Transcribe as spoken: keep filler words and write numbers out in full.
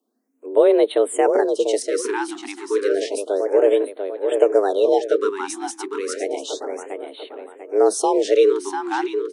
Бой начался практически сразу при входе на шестой уровень, что говорило об опасности происходящего. Но сам Жрин Тукан